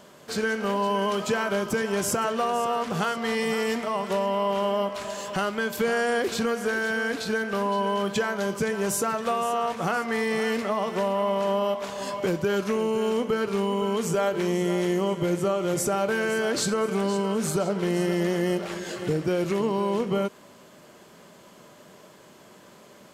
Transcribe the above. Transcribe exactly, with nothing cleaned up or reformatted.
نوکرت سلام همین آقا، همه فکر و ذکر نوکرت سلام همین آقا. بده رو به رو زری و بذار سرش رو رو زمین، بده رو به